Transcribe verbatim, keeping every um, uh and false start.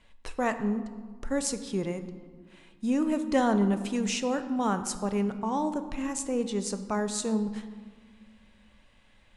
threatened, persecuted, you have done in a few short months what in all the past ages of Barsoom